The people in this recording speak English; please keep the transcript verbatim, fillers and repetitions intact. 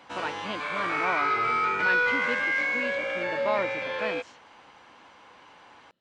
but I can't climb at all, and I'm too big to squeeze between the bars of the fence.